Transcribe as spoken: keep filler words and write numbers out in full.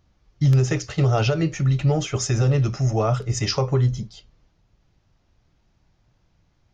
Il ne s'exprimera jamais publiquement sur ses années de pouvoir et ses choix politiques.